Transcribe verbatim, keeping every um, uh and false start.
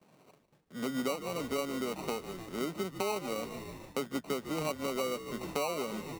But you don't want to go into a courtroom. The reason for that is because you have nowhere else to tell them